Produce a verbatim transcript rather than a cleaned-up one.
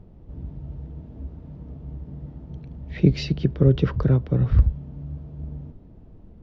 фиксики против крапоров.